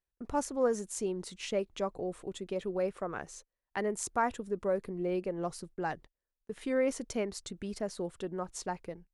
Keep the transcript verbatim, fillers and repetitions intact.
Impossible as it seemed to shake Jock off or to get away from us, and in spite of the broken leg and loss of blood, the furious attempts to beat us off did not slacken.